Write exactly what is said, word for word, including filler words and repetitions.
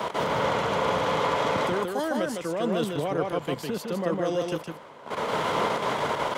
The requirements to run this water pumping system are relative.